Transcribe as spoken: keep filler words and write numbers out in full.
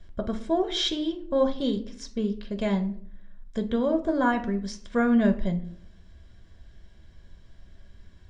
But before she or he could speak again, the door of the library was thrown open.